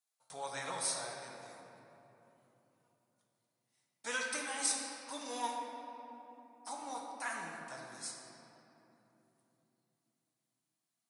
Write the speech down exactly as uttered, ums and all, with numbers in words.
poderosa redención. Pero el tema es cómo, cómo tantas veces